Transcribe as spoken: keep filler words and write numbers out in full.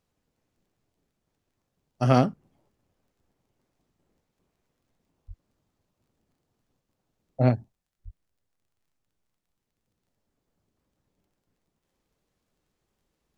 Ajá. Ajá.